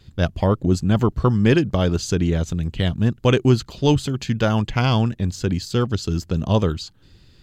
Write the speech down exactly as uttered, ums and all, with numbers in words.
That park was never permitted by the city as an encampment, but it was closer to downtown and city services than others.